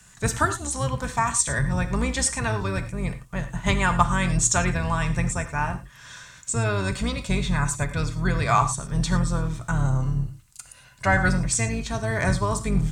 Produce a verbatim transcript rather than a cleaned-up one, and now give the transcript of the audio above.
this person's a little bit faster. Like, let me just kind of like, you know, hang out behind and study their line, things like that. So the communication aspect was really awesome in terms of um, drivers understanding each other, as well as being